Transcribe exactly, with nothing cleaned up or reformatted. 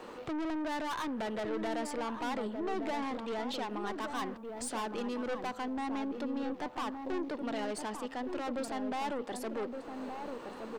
Penyelenggaraan Bandar Udara Silampari, Mega Hardiansyah mengatakan, saat ini merupakan momentum yang tepat untuk merealisasikan terobosan baru tersebut.